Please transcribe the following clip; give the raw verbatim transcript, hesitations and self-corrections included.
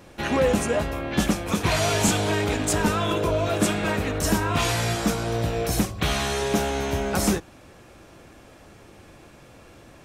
Crazy. The boys are back in town, boys are back in town. I said